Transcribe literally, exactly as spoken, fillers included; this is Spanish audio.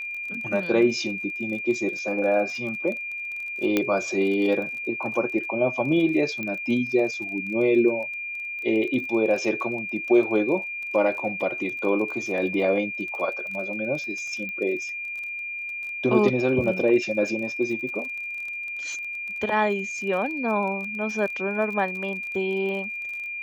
Una Ujú. tradición que tiene que ser sagrada siempre, eh, va a ser el compartir con la familia, su natilla, su buñuelo, eh, y poder hacer como un tipo de juego para compartir todo lo que sea el día veinticuatro, más o menos es siempre ese. ¿Tú no tienes alguna Ok. tradición así en específico? Tradición, no. Nosotros normalmente